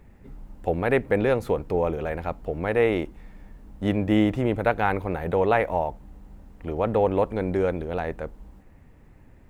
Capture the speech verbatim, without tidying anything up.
ผมไม่ได้เป็นเรื่องส่วนตัวหรืออะไรนะครับผมไม่ได้ยินดีที่มีพนักงานคนไหนโดนไล่ออกหรือว่าโดนลดเงินเดือนหรืออะไรแต่